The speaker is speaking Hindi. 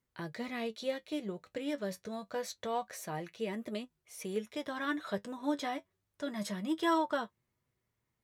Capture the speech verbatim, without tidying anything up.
अगर आइकिया के लोकप्रिय वस्तुओं का स्टॉक साल के अंत में सेल के दौरान खत्म हो जाए तो न जाने क्या होगा।